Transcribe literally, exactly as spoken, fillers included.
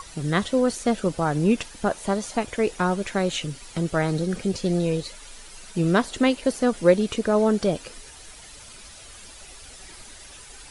The matter was settled by mute but satisfactory arbitration, and Brandon continued, "You must make yourself ready to go on deck.